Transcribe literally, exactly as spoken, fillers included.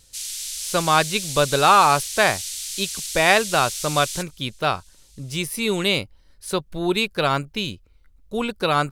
समाजिक बदलाऽ आस्तै इक पैह्‌ल दा समर्थन कीता जिसी उ'नें सपूरी क्रांति, कुल क्रांति